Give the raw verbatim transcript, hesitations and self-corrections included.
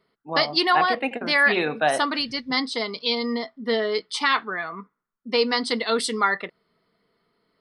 Well, but you know I what? Think of there, a few, but... somebody did mention in the chat room, they mentioned Ocean Market.